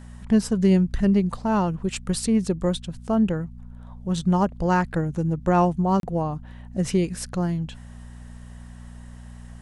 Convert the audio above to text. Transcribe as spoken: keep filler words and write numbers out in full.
The of the impending cloud which precedes a burst of thunder was not blacker than the brow of Magua as he exclaimed,